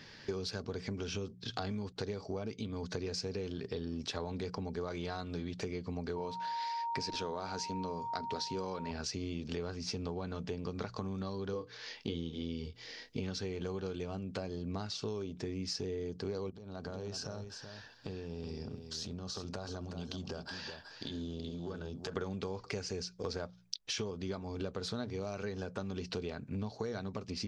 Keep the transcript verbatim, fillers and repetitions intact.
O sea, por ejemplo, yo a mí me gustaría jugar y me gustaría ser el, el chabón que es como que va guiando y viste que como que vos, qué sé yo, vas haciendo actuaciones, así le vas diciendo, bueno, te encontrás con un ogro y, y no sé, el ogro levanta el mazo y te dice, te voy a golpear en la cabeza eh, si no soltás la muñequita. Y bueno, y te pregunto vos qué haces. O sea, yo, digamos, la persona que va relatando la historia, no juega, no participa.